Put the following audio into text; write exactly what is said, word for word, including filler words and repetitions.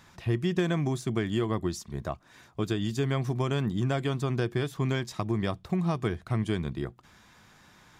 대비되는 모습을 이어가고 있습니다. 어제 이재명 후보는 이낙연 전 대표의 손을 잡으며 통합을 강조했는데요.